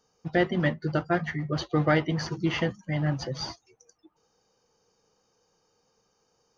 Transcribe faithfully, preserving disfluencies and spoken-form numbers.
impediment to the country was providing sufficient finances.